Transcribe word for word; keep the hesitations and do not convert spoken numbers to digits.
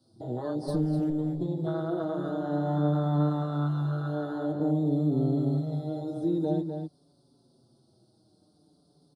آمنوا بما أنزل